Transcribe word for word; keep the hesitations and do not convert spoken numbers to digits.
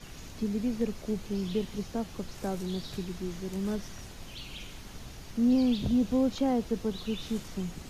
Телевизор куплен, Сбер-приставка вставлена в телевизор. У нас не, не получается подключиться.